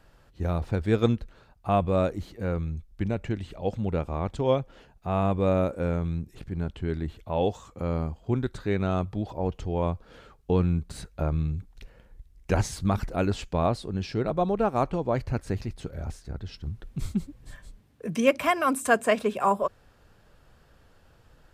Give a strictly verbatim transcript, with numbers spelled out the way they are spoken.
Ja, verwirrend, aber ich ähm, bin natürlich auch Moderator, aber ähm, ich bin natürlich auch äh, Hundetrainer, Buchautor und ähm, das macht alles Spaß und ist schön. Aber Moderator war ich tatsächlich zuerst, ja, das stimmt. Wir kennen uns tatsächlich auch